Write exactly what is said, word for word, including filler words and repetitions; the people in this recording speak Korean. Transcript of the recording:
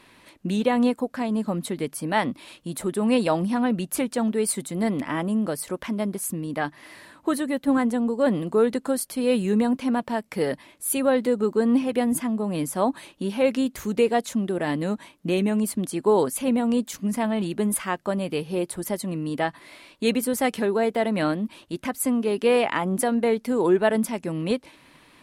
미량의 코카인이 검출됐지만 이 조종에 영향을 미칠 정도의 수준은 아닌 것으로 판단됐습니다. 호주 교통안전국은 골드코스트의 유명 테마파크 시월드 부근 해변 상공에서 이 헬기 두 대가 충돌한 후 네 명이 숨지고 세 명이 중상을 입은 사건에 대해 조사 중입니다. 예비조사 결과에 따르면 이 탑승객의 안전벨트 올바른 착용 및